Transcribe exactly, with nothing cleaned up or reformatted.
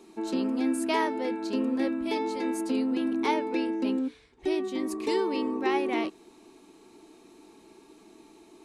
Scavenging and scavenging, the pigeons doing everything. Pigeons cooing right at